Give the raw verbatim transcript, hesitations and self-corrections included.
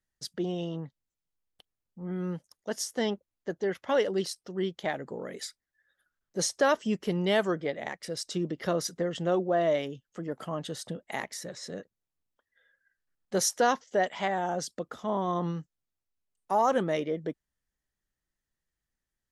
being, mm, let's think that there's probably at least three categories. The stuff you can never get access to because there's no way for your conscious to access it. The stuff that has become automated